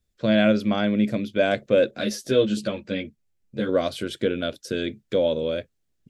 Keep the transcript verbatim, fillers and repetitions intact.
playing out of his mind when he comes back, but I still just don't think their roster is good enough to go all the way.